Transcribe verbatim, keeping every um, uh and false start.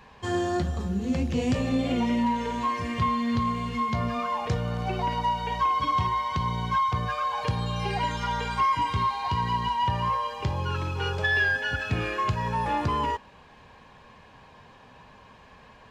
Only again.